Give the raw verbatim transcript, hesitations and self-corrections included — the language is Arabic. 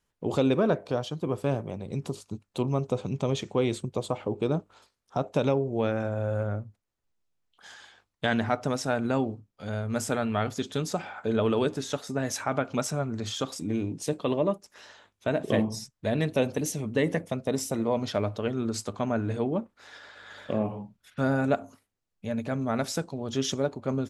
وخلي بالك عشان تبقى فاهم، يعني انت طول ما انت انت ماشي كويس وانت صح وكده، حتى لو آه، يعني حتى مثلا لو آه، مثلا ما عرفتش تنصح، لو لو لقيت الشخص ده هيسحبك مثلا للشخص للسكه الغلط، فلا اه. فاكس، لان انت انت لسه في بدايتك، فانت لسه اللي هو مش على طريق الاستقامه اللي هو. اه. فلا، يعني كمل مع نفسك وما تشغلش بالك وكمل